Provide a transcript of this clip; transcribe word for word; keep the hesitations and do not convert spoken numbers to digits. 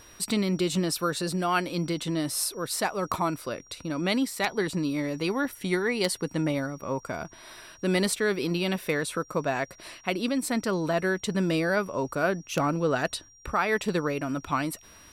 just an Indigenous versus non-Indigenous or settler conflict. You know, many settlers in the area, they were furious with the mayor of Oka. The Minister of Indian Affairs for Quebec had even sent a letter to the mayor of Oka, John Ouellette, prior to the raid on the Pines,